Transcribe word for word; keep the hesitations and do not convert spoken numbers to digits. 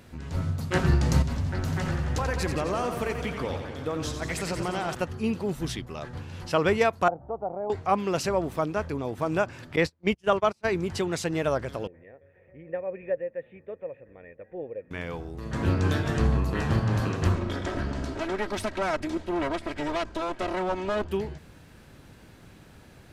Per exemple, l'Alfred Picó, doncs aquesta setmana ha estat inconfusible. Se'l veia per tot arreu amb la seva bufanda, té una bufanda que és mig del Barça i mitja una senyera de Catalunya. I anava brigadet així tota la setmaneta, pobret meu. La Núria Costa, clar, ha tingut problemes perquè va tot arreu amb moto.